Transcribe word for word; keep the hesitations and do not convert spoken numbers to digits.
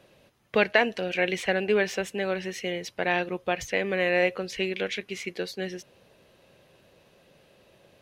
Por tanto, realizaron diversas negociaciones para agruparse de manera de conseguir los requisitos necesarios.